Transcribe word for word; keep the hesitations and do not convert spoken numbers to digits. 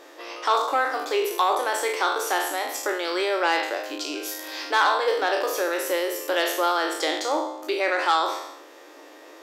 Health Corps completes all domestic health assessments for newly arrived refugees, not only with medical services, but as well as dental, behavioral health,